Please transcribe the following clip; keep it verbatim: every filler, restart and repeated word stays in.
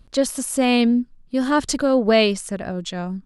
Just the same, you'll have to go away, said Ojo.